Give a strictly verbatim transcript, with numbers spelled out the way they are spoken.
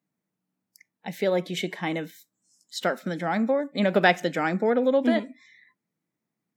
I feel like you should kind of start from the drawing board, you know, go back to the drawing board a little bit. Mm-hmm.